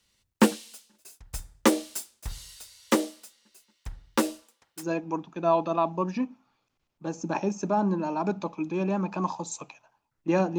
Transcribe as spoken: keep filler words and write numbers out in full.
زيك برضو كده اقعد العب ببجي، بس بحس بقى ان الالعاب التقليديه ليها مكانه خاصه كده، ليها